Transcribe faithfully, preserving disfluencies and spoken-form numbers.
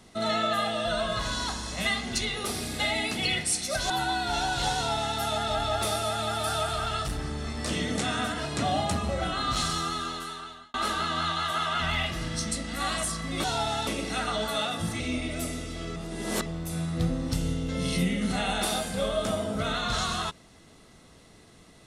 And you make it strong. You have no right to ask me how I feel. You have no